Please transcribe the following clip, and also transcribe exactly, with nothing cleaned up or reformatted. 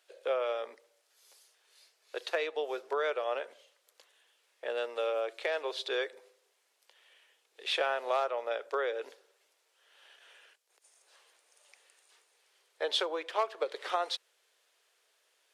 um, a table with bread on it, and then the candlestick shine light on that bread. And so we talked about the concept